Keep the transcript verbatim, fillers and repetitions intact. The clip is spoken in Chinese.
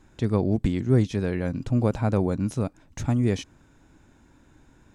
这个无比睿智的人通过他的文字穿越